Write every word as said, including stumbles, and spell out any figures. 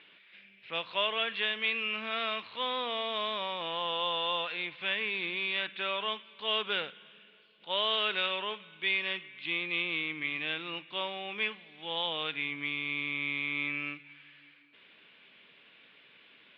فخرج منها خائفا يترقب قال رب نجني من القوم الظالمين